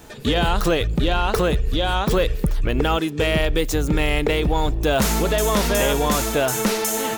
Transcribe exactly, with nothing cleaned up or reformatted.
Yeah, click, yeah, click, yeah, click. Man, all these bad bitches, man, they want the, what they want, man? They want the